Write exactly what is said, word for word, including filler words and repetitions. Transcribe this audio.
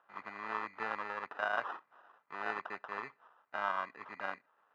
You can really burn a lot of cash really quickly um, if you don't